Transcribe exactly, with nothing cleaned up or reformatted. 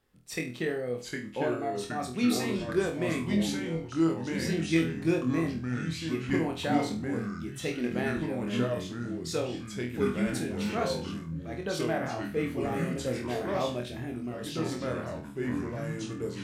taken care of, taken all of our responsibilities. We've seen good men. We've seen good men. We've seen good, good men get put on child support, get taken advantage of. So for you to trust me, like it doesn't matter how faithful I am, it doesn't matter how much I handle my responsibilities. It doesn't matter how faithful I am, it doesn't